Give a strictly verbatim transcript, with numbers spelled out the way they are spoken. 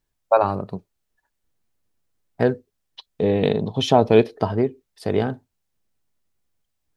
بلع على طول. حلو. آآ نخش على طريقة التحضير سريعًا.